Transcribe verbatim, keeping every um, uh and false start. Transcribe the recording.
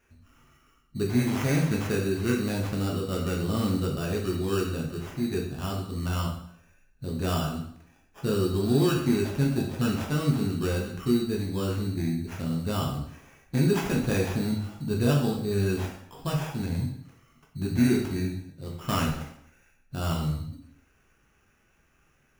But Jesus answered and said, It is written, man shall not live by bread alone, but by every word that proceedeth out of the mouth of God. So the Lord, he was tempted to turn stones into bread to prove that he was indeed the Son of God. In this temptation, the devil is questioning the deity of Christ. Um,